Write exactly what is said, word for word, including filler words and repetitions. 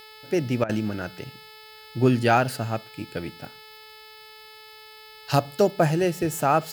پہ دیوالی مناتے ہیں۔ گلزار صاحب کی کویتا۔ ہفتوں پہلے سے صاف